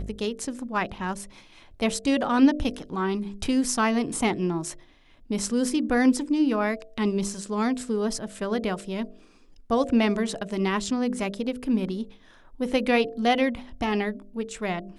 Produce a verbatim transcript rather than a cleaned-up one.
the gates of the White House, there stood on the picket line two silent sentinels, Miss Lucy Burns of New York and Missus Lawrence Lewis of Philadelphia, both members of the National Executive Committee, with a great lettered banner which read,